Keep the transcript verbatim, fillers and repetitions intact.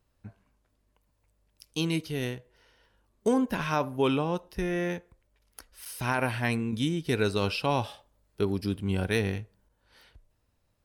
اینه که اون تحولات فرهنگی که رضا شاه به وجود میاره